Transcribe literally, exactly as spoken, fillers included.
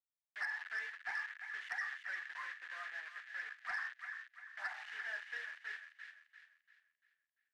She has been